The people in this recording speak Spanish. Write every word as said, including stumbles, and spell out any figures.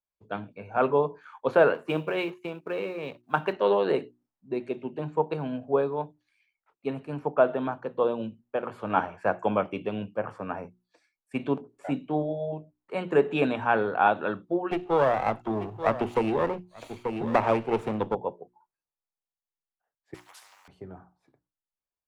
gustan. Es algo, o sea, siempre, siempre, más que todo de, de que tú te enfoques en un juego, tienes que enfocarte más que todo en un personaje, o sea, convertirte en un personaje. Si tú, si tú entretienes al, al, al público, a, a, tu, a tus seguidores, vas a ir creciendo poco a poco. Sí, imagino.